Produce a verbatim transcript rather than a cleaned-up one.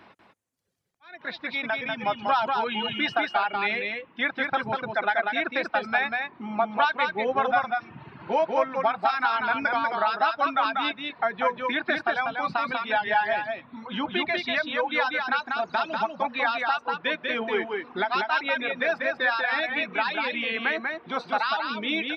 कृष्णगिरी नगरी मथुरा को यूपी सरकार ने तीर्थ स्थल घोषित कर रखा है। तीर्थ स्थल में मथुरा के गोवर्धन, गोकुल, बरसाना, नंदगांव, राधाकुंड आदि जो तीर्थ स्थलों को शामिल किया गया है। यूपी के सीएम योगी आदित्यनाथ श्रद्धालु भक्तों की आस्था को देखते हुए लगातार ये निर्देश देते आ रहे हैं कि ड्राई एरिया में जो शराब, मीट